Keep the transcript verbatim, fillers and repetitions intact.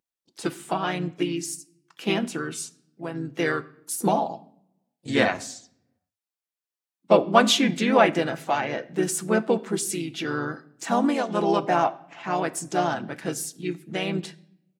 to find these cancers when they're small. Yes. But once you do identify it, this Whipple procedure, tell me a little about how it's done, because you've named